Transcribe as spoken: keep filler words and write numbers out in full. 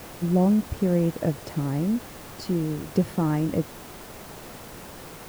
long period of time to define a